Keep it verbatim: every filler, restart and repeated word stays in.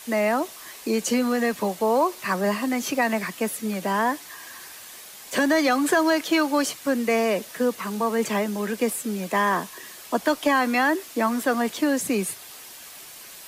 네요. 이 질문을 보고 답을 하는 시간을 갖겠습니다. 저는 영성을 키우고 싶은데 그 방법을 잘 모르겠습니다. 어떻게 하면 영성을 키울 수 있,